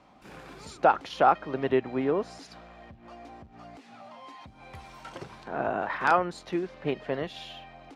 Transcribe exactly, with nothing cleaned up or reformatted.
Stock Shock limited wheels. Uh, Houndstooth paint finish.